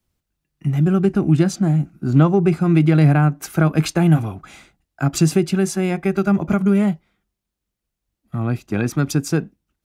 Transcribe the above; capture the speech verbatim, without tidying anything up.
Nebylo by to úžasné? Znovu bychom viděli hrát frau Ecksteinovou a přesvědčili se, jaké to tam opravdu je. Ale chtěli jsme přece...